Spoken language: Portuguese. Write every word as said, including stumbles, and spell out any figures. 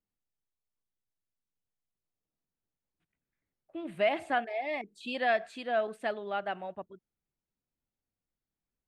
Conversa, né? Tira, tira o celular da mão para poder.